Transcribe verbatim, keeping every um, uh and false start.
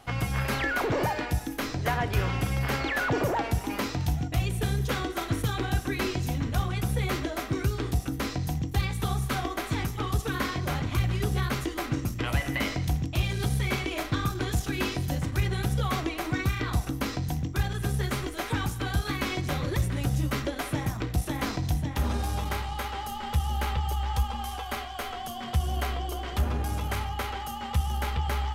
La radio.